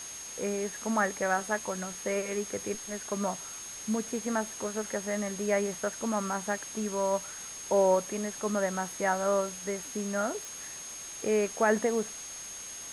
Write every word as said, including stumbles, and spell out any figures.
es como al que vas a conocer y que tienes como muchísimas cosas que hacer en el día y estás como más activo o tienes como demasiados destinos, eh, ¿cuál te gustaría